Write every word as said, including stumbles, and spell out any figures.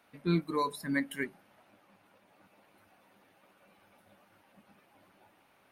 Maple Grove Cemetery.